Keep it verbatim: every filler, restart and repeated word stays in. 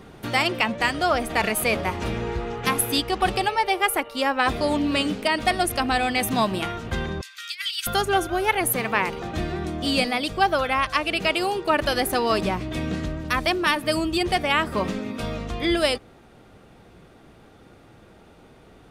Me está encantando esta receta. Así que ¿por qué no me dejas aquí abajo un me encantan los camarones momia? Ya listos, los voy a reservar. Y en la licuadora agregaré un cuarto de cebolla, además de un diente de ajo. Luego